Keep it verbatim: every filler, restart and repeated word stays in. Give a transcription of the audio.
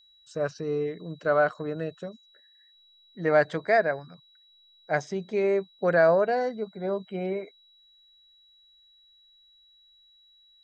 se hace un trabajo bien hecho, le va a chocar a uno. Así que por ahora yo creo que